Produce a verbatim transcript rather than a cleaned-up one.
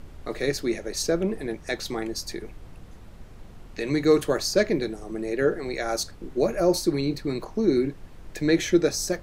Okay, so we have a seven and an x minus two. Then we go to our second denominator and we ask, what else do we need to include to make sure the second